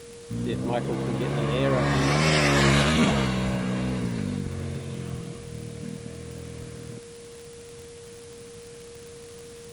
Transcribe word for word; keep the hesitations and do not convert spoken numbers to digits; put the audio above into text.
See if Michael can get an air up.